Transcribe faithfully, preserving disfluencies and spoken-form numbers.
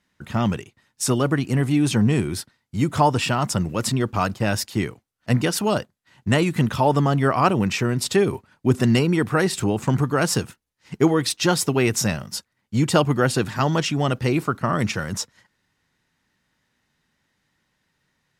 or comedy, celebrity interviews or news, you call the shots on what's in your podcast queue. And guess what? Now you can call them on your auto insurance too with the Name Your Price tool from Progressive. It works just the way it sounds. You tell Progressive how much you want to pay for car insurance.